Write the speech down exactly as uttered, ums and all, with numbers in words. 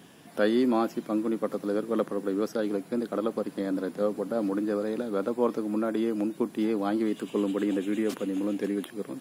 தை மாசி பங்குனி பட்டத்தில் எதிர்கொள்ளப்படக்கூடிய விவசாயிகளுக்கு இந்த கடலை பறிக்கை இயந்திரம் தேவைப்பட்டால் முடிஞ்ச வரையில் விதை போகிறதுக்கு முன்னாடியே முன்கூட்டியே வாங்கி வைத்துக் கொள்ளும்படி இந்த வீடியோ பதிவு மூலம் தெரிவிச்சுக்கிறோம்.